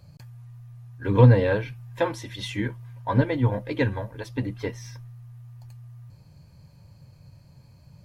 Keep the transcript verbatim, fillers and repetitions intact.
Le grenaillage ferme ces fissures en améliorant également l'aspect des pièces.